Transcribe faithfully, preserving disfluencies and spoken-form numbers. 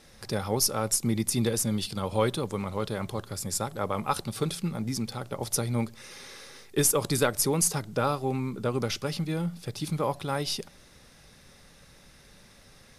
Der Hausarztmedizin, der ist nämlich genau heute, obwohl man heute ja im Podcast nicht sagt, aber am achten fünften an diesem Tag der Aufzeichnung ist auch dieser Aktionstag. Darum, darüber sprechen wir, vertiefen wir auch gleich.